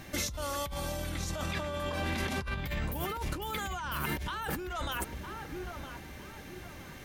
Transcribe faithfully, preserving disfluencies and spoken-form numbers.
このコーナーはアフロマ